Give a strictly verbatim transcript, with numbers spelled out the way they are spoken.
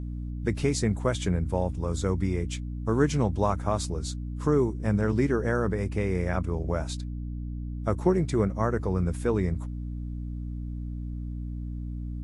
The case in question involved Los O B H, original block hustlers, crew, and their leader Arab aka Abdul West. According to an article in the Philly Inquirer,